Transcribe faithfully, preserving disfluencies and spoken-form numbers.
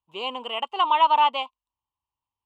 வேணுங்கிற இடத்துல மழை வராதே.